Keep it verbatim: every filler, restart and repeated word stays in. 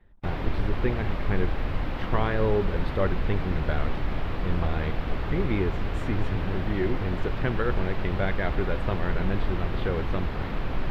which is a thing I had kind of trialed and started thinking about in my previous season review in September when I came back after that summer, and I mentioned it on the show at some point.